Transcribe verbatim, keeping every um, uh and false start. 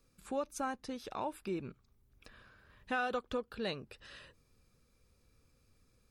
vorzeitig aufgeben. Herr Doktor Klenk,